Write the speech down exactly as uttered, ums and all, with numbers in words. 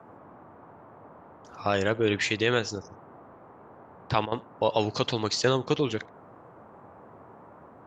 Hayır abi, böyle bir şey diyemezsin zaten. Tamam, o avukat olmak isteyen avukat olacak.